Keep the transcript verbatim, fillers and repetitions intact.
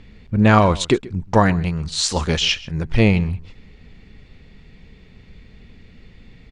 but now it's getting grinding, sluggish, and the pain